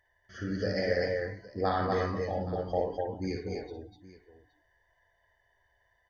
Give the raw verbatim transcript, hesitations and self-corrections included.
through the air, landing on multiple vehicles.